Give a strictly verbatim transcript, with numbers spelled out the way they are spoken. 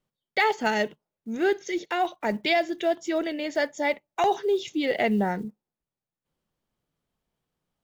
Deshalb wird sich auch an der Situation in nächster Zeit auch nicht viel ändern.